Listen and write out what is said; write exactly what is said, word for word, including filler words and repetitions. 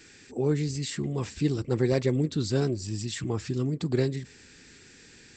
Hoje existe uma fila, na verdade há muitos anos, existe uma fila muito grande